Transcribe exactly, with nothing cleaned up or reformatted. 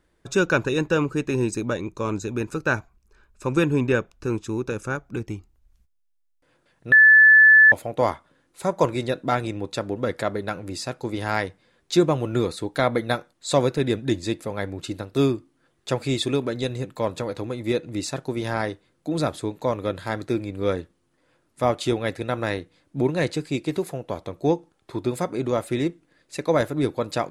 chưa cảm thấy yên tâm khi tình hình dịch bệnh còn diễn biến phức tạp. Phóng viên Huỳnh Điệp, thường trú tại Pháp đưa tin. Phong tỏa, Pháp còn ghi nhận ba nghìn một trăm bốn mươi bảy ca bệnh nặng vì SARS-xê o vê hai, chưa bằng một nửa số ca bệnh nặng so với thời điểm đỉnh dịch vào ngày chín tháng tư. Trong khi số lượng bệnh nhân hiện còn trong hệ thống bệnh viện vì SARS-xê o vê hai cũng giảm xuống còn gần hai mươi tư nghìn người. Vào chiều ngày thứ Năm này, bốn ngày trước khi kết thúc phong tỏa toàn quốc, Thủ tướng Pháp Edouard Philippe sẽ có bài phát biểu quan trọng